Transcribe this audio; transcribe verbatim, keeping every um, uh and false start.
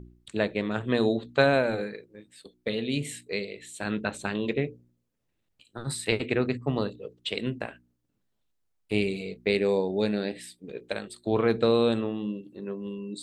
La que más me gusta de, de sus pelis es Santa Sangre. No sé, creo que es como del ochenta. Eh, pero bueno, es, transcurre todo en un, en un